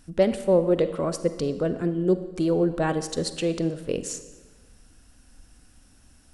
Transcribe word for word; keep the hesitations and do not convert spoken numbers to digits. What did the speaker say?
bent forward across the table and looked the old barrister straight in the face.